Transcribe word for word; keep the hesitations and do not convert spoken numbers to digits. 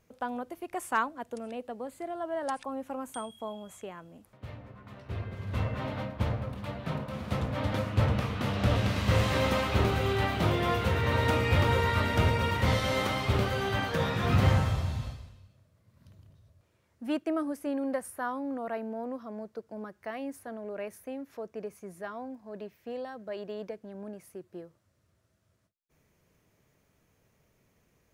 Botang notificação, a tununeta você lá com informação com o Siame. Vítima de inundação no Raimono hamutuk umakai sa nuluresim foti decisão hodi fila baididak no município.